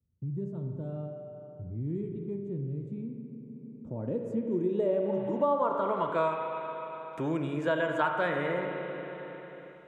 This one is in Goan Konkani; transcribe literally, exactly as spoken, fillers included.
कितें सांगता? मेळ्ळी तिकेट चेन्नयची? थोडेच सीट उरिल्ले म्हूण दुबाव मारतालो म्हाका. तूं न्ही जाल्यार जाता हें?